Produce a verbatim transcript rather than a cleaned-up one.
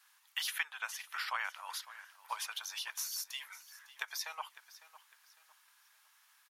Ich finde, das sieht bescheuert aus, äußerte sich jetzt Steven, der bisher noch...